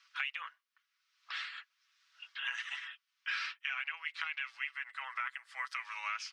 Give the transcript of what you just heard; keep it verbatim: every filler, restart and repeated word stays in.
How you doing? Yeah, I know we kind of, we've been going back and forth over the last